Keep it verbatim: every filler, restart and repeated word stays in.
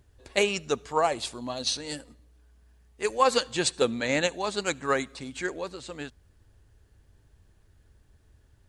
paid the price for my sin. It wasn't just a man. It wasn't a great teacher. It wasn't some